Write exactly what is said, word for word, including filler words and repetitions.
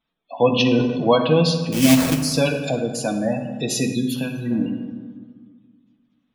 Roger Waters vit ensuite seul avec sa mère et ses deux frères aînés.